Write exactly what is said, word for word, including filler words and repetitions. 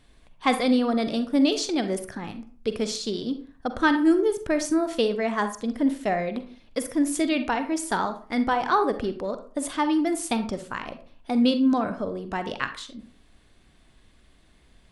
Has anyone an inclination of this kind? Because she, upon whom this personal favor has been conferred, is considered by herself and by all the people as having been sanctified and made more holy by the action.